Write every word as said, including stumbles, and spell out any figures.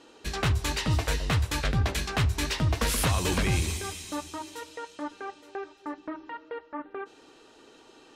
Follow me.